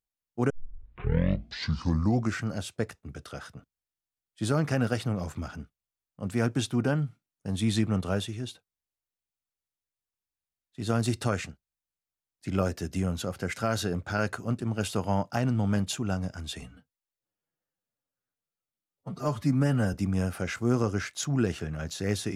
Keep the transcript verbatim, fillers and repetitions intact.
oder psychologischen Aspekten betrachten. Sie sollen keine Rechnung aufmachen. Und wie alt bist du dann, wenn sie siebenunddreißig ist? Sie sollen sich täuschen. Die Leute, die uns auf der Straße, im Park und im Restaurant einen Moment zu lange ansehen. Und auch die Männer, die mir verschwörerisch zulächeln, als säße